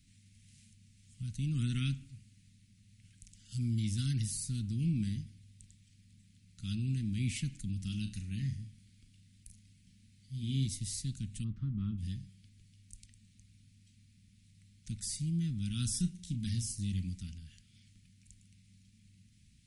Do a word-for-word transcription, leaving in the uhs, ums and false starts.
ख़वातीन व हज़रात, हम मीज़ान हिस्सा दोम में कानून मईशत का मुताला कर रहे हैं। ये इस हिस्से का चौथा बाब है। तक़सीम वरासत की बहस ज़ेर मुताला है।